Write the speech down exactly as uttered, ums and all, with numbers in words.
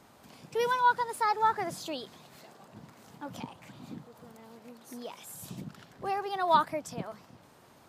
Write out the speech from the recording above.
Do we want to walk on the sidewalk or the street? Okay. Yes. Where are we going to walk her to?